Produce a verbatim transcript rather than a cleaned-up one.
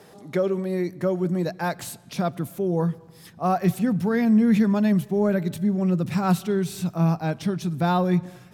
Go to me. Go with me to Acts chapter four. Uh, if you're brand new here, my name's Boyd. I get to be one of the pastors uh, at Church of the Valley.